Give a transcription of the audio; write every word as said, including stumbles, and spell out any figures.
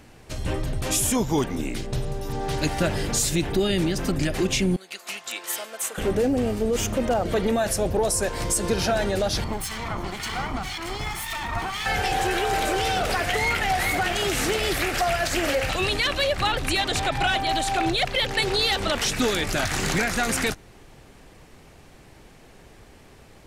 Сьогодні. Это святое место для очень многих людей. Саме цих людей мені було шкода. Поднимаются вопросы содержания наших пенсионеров, ветеранов. Эти люди, которые свои жизни положили. У меня воевал дедушка, прадедушка. Мне приятно не было. Что это? Гражданская...